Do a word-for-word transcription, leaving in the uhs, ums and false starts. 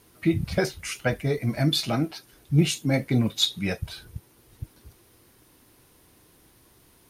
Peak-Teststrecke im Emsland nicht mehr genutzt wird.